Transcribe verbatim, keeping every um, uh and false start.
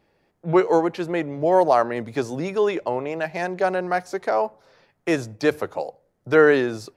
or which is made more alarming because legally owning a handgun in Mexico is difficult. There is